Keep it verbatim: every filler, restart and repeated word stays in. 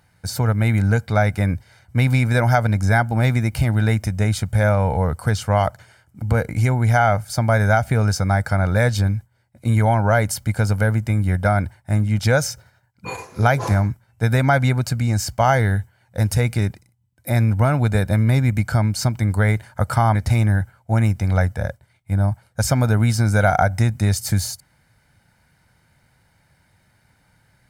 sort of maybe look like, and maybe if they don't have an example, maybe they can't relate to Dave Chappelle or Chris Rock. But here we have somebody that I feel is an icon, a legend in your own rights because of everything you've done. And you just like them, that they might be able to be inspired and take it and run with it and maybe become something great, a calm entertainer or anything like that. You know, that's some of the reasons that I, I did this to